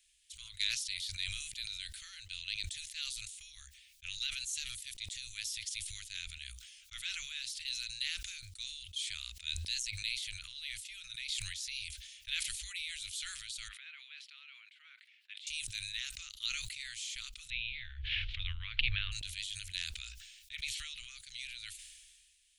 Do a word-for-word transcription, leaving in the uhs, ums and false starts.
Small gas station. They moved into their current building in two thousand four at eleven seven fifty-two West sixty-fourth Avenue. Arvada West is a Napa Gold Shop, a designation only a few in the nation receive. And after forty years of service, Arvada West Auto and Truck achieved the Napa Auto Care Shop of the Year for the Rocky Mountain Division of Napa. They'd be thrilled to welcome you to their